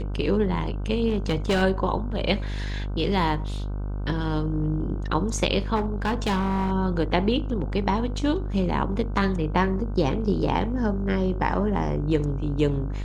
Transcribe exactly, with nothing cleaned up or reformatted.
kiểu là, cái trò chơi của ổng vậy á. Nghĩa là, ờm, ổng sẽ không có cho người ta biết một cái báo trước, hay là ổng thích tăng thì tăng, thích giảm thì giảm, hôm nay bảo là dừng thì dừng.